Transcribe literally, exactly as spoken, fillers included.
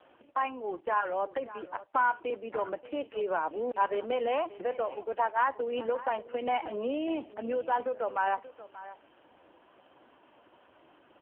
ပိုင်းကိုကြတော့တိတ်ပြီးအပါပေးပြီးတော့မထည့်ကြပါဘူးဒါပေမဲ့လည်းဘက်တော်ဥက္ကဋ္ဌကသူဤလုတ်ပိုင်ခွင့်နဲ့အငင်းအမျိုးသားလွှတ်တော်မှာ